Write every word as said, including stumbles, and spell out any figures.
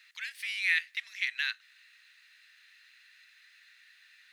กูเล่นฟรีไงที่มึงเห็นน่ะ